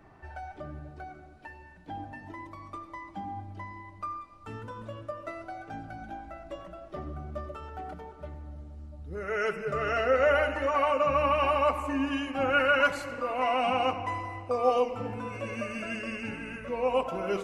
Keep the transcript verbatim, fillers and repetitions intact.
Finestra, oh mio